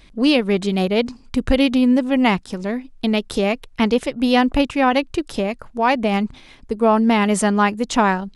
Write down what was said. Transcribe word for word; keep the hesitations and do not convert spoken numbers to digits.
We originated, to put it in the vernacular, in a kick, and if it be unpatriotic to kick, why then, the grown man is unlike the child.